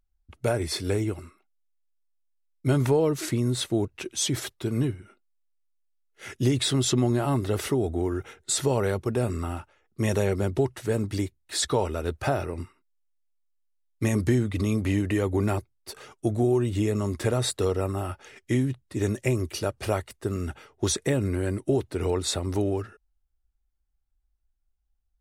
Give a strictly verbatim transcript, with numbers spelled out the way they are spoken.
ett bergslejon. Men var finns vårt syfte nu? Liksom så många andra frågor svarar jag på denna medan jag med bortvänd blick skalade päron. Med en bugning bjuder jag godnatt och går genom terrassdörrarna ut i den enkla prakten hos ännu en återhållsam vår.